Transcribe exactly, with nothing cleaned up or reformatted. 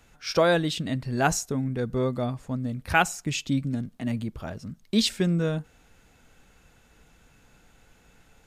steuerlichen Entlastung der Bürger von den krass gestiegenen Energiepreisen. Ich finde,